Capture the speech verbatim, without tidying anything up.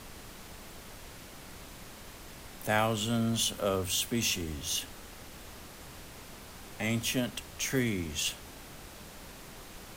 Thousands of species. Ancient trees.